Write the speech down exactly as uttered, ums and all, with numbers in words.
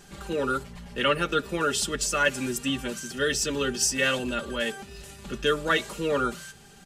corner. They don't have their corners switch sides in this defense. It's very similar to Seattle in that way. But their right corner